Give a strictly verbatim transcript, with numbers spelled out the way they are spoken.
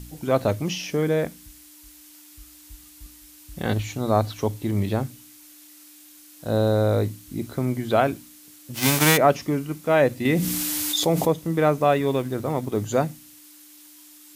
Çok güzel takmış. Şöyle yani şuna da artık çok girmeyeceğim. Ee, yıkım güzel. Jean Grey açgözlülük gayet iyi. Son kostüm biraz daha iyi olabilirdi ama bu da güzel.